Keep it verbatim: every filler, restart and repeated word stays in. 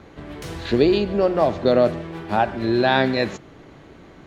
Schweden und Novgorod hatten lange Zeit